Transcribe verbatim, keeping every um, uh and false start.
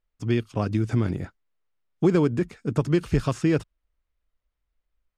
تطبيق راديو ثمانية. وإذا ودك التطبيق فيه خاصية